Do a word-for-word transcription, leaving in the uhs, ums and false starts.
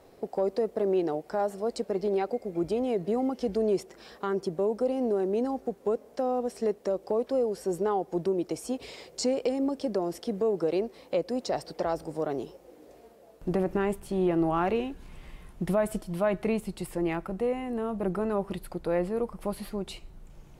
по който е преминал. Казва, че преди няколко години е бил македонист, антибългарин, но е минал по път, след който е осъзнал по думите си, че е македонски българин. Ето и част от разговора ни. деветнайсети януари, двайсет и два и трийсет часа някъде, на брега на Охридското езеро. Какво се случи?